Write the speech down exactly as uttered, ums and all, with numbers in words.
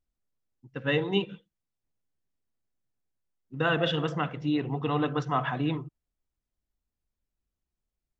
انت فاهمني؟ ده يا باشا انا بسمع كتير، ممكن اقول لك بسمع عبد الحليم.